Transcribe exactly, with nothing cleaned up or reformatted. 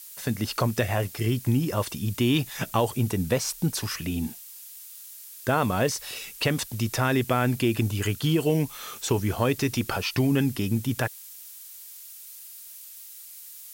Hoffentlich kommt der Herr Grieg nie auf die Idee, auch in den Westen zu fliehen. Damals kämpften die Taliban gegen die Regierung, so wie heute die Paschtunen gegen die